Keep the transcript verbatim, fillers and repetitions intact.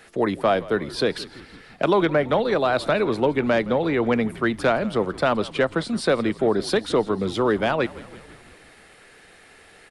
forty-five thirty-six. At Logan Magnolia last night, it was Logan Magnolia winning three times over Thomas Jefferson, seventy-four to six over Missouri Valley.